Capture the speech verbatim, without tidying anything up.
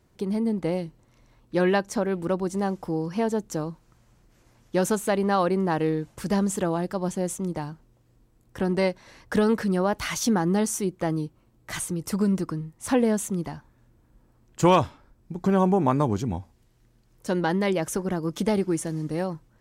긴 했는데 연락처를 물어보진 않고 헤어졌죠. 여섯 살이나 어린 나를 부담스러워할까 봐서였습니다. 그런데 그런 그녀와 다시 만날 수 있다니 가슴이 두근두근 설레었습니다. 좋아, 뭐 그냥 한번 만나보지 뭐. 전 만날 약속을 하고 기다리고 있었는데요.